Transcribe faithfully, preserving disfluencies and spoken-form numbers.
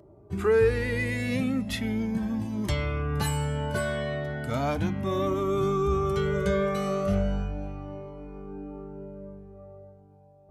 praying to God above.